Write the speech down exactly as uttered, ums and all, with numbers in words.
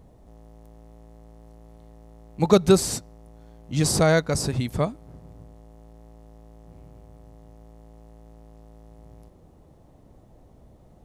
मुक़द्दस यशाया का सहीफ़ा